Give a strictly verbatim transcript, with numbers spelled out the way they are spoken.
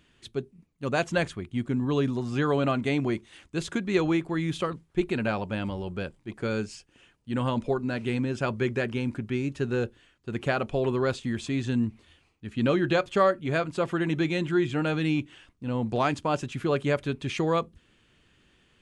But you know, that's next week. You can really zero in on game week. This could be a week where you start peeking at Alabama a little bit because you know how important that game is, how big that game could be to the to the catapult of the rest of your season. If you know your depth chart, you haven't suffered any big injuries, you don't have any you know blind spots that you feel like you have to, to shore up,